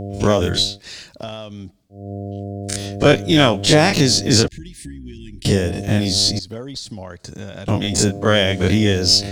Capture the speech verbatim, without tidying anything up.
brothers. Um, but, you know, Jack is, is a pretty freewheeling kid, and he's, he's very smart. Uh, I don't mean to brag, but he is.